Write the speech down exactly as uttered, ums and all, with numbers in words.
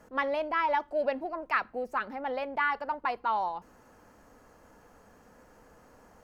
มันเล่นได้แล้วกูเป็นผู้กำกับกูสั่งให้มันเล่นได้ก็ต้องไปต่อ